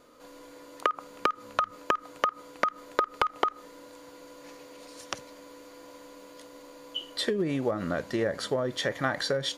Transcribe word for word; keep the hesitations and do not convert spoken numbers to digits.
two E one at D X Y, check and access.